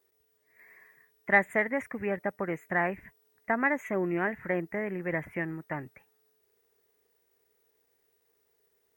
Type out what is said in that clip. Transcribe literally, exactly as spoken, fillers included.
Tras ser descubierta por Strife, Tamara se unió al Frente de Liberación Mutante.